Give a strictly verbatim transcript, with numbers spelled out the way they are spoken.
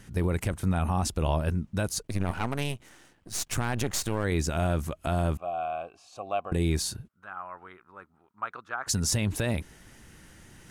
they would have kept him in that hospital. And that's, you know, how many tragic stories of of uh, celebrities now are we, like Michael Jackson, the same thing.